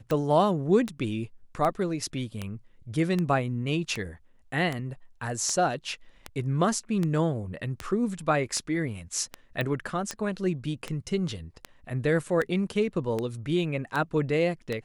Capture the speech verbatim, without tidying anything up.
The law would be, properly speaking, given by nature, and, as such, it must be known and proved by experience, and would consequently be contingent, and therefore incapable of being an apodeictic